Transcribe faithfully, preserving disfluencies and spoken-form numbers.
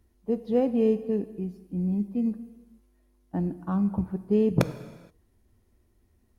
That radiator is emitting an uncomfortable